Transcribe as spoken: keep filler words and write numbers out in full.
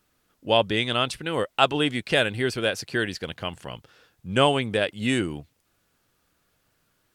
while being an entrepreneur? I believe you can, and here's where that security is going to come from. Knowing that you